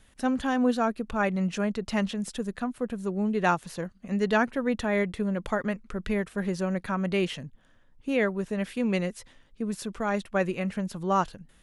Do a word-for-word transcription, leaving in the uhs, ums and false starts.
Some time was occupied in joint attentions to the comfort of the wounded officer, and the doctor retired to an apartment prepared for his own accommodation. Here, within a few minutes, he was surprised by the entrance of Lawton.